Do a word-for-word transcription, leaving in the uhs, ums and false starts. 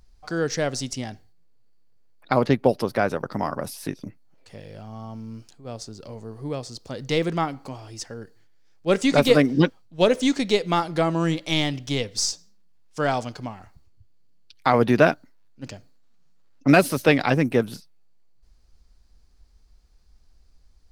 or Travis Etienne? I would take both those guys over Kamara rest of the season. Okay. Um, who else is over? Who else is playing? David Mont. Oh, he's hurt. What if you could That's get? What, what if you could get Montgomery and Gibbs for Alvin Kamara? I would do that. Okay. And that's the thing. I think Gibbs.